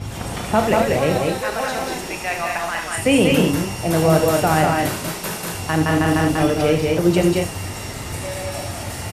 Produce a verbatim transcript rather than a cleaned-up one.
publicly how much has been going on behind the scenes in the world of science and, and, and, and technology. We just, just